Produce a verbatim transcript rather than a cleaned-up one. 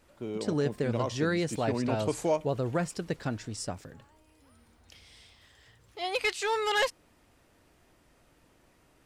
to live their luxurious lifestyles while the rest of the country suffered. Я не хочу умирать.